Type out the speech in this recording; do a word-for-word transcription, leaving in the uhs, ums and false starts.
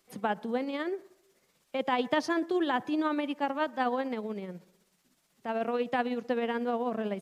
bat duenean, eta aita santu latinoamerikar bat dagoen egunean. Eta berrogeita bi urte beranduago horrela